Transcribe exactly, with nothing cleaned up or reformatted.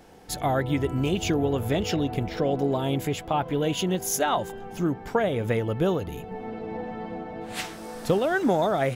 argue that nature will eventually control the lionfish population itself through prey availability. To learn more, I